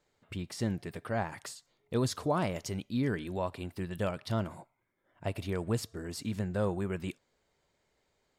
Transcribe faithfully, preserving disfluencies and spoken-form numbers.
peeks in through the cracks. It was quiet and eerie walking through the dark tunnel. I could hear whispers even though we were the